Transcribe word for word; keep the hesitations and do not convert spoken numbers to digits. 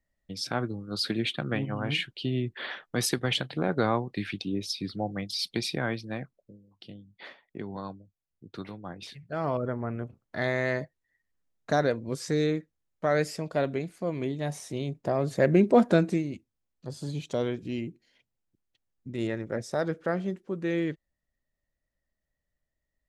Quem sabe dos meus filhos também. Eu Uhum. acho que vai ser bastante legal dividir esses momentos especiais, né, com quem eu amo e tudo mais. Que da hora, mano. É, cara, você parece ser um cara bem família assim e tal. É bem importante essas histórias de, de aniversário pra gente poder